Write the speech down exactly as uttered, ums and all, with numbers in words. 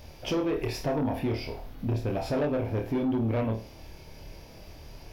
Show de estado mafioso, desde la sala de recepción de un gran hotel.